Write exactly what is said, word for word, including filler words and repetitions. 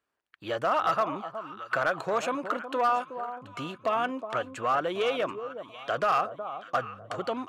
यदा अहं करघोषं कृत्वा दीपान् प्रज्वालयेयं तदा अद्भुतम्